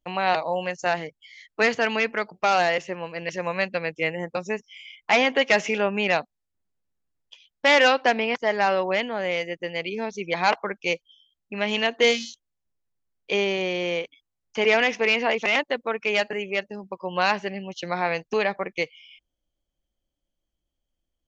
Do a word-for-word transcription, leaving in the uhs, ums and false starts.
llamada o un mensaje, puede estar muy preocupada ese, mo- en ese momento, ¿me entiendes? Entonces, hay gente que así lo mira, pero también está el lado bueno de, de tener hijos y viajar, porque imagínate, eh, sería una experiencia diferente porque ya te diviertes un poco más, tenés muchas más aventuras, porque